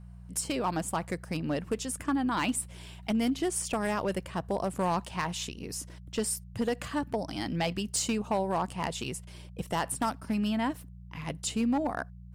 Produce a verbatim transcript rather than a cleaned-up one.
too, almost like a cream would, which is kind of nice. And then just start out with a couple of raw cashews. Just put a couple in, maybe two whole raw cashews. If that's not creamy enough, add two more.